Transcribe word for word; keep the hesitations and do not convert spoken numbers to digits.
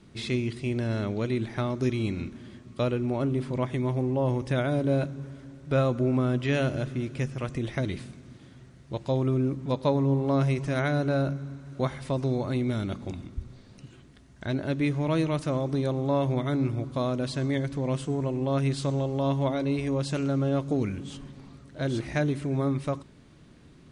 شيخنا وللحاضرين. قال المؤلف رحمه الله تعالى: باب ما جاء في كثرة الحلف. وقول, وقول الله تعالى: واحفظوا أيمانكم. عن أبي هريرة رضي الله عنه قال: سمعت رسول الله صلى الله عليه وسلم يقول: الحلف منفق